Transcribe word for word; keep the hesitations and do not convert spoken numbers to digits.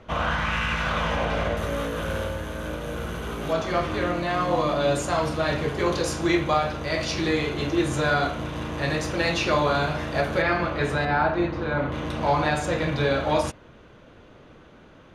What you are hearing now uh, sounds like a filter sweep, but actually it is uh, an exponential uh, F M as I added um, on a second uh, oscillator.